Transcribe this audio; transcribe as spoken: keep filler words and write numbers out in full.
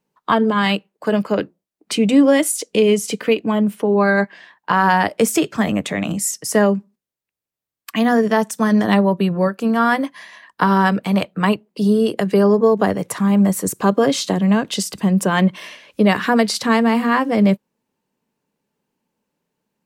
On my quote-unquote to-do list is to create one for uh, estate planning attorneys. So I know that that's one that I will be working on, um, and it might be available by the time this is published. I don't know. It just depends on, you know, how much time I have and if